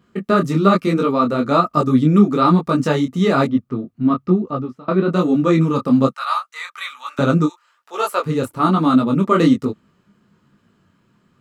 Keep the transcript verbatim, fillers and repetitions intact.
ಬೆಟ್ಟ ಜಿಲ್ಲಾ ಕೇಂದ್ರವಾದಾಗ ಅದು ಇನ್ನೂ ಗ್ರಾಮ ಪಂಚಾಯಿತಿಯೇ ಆಗಿತ್ತು ಮತ್ತು ಅದು ಸಾವಿರದ ಒಂಬೈನೂರ ತೊಂಬತ್ತರ ಏಪ್ರಿಲ್ ಒಂದರಂದು ಪುರಸಭೆಯ ಸ್ಥಾನಮಾನವನ್ನು ಪಡೆಯಿತು.